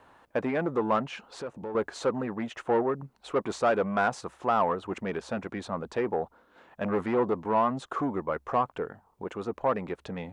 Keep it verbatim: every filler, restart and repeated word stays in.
At the end of the lunch, Seth Bullock suddenly reached forward, swept aside a mass of flowers which made a centerpiece on the table, and revealed a bronze cougar by Proctor, which was a parting gift to me.